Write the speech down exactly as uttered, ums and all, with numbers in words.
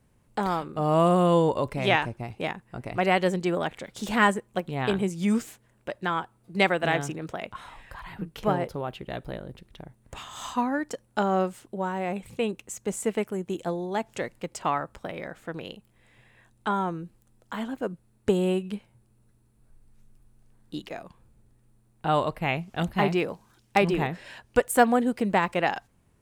Um, oh, okay. Yeah, okay, okay. Yeah. Okay. My dad doesn't do electric. He has like yeah. in his youth, but not never that yeah. I've seen him play. Oh God, I would kill but to watch your dad play electric guitar. Part of why I think specifically the electric guitar player for me, um, I love a big ego. Oh, okay. Okay. I do. I do. Okay. But someone who can back it up.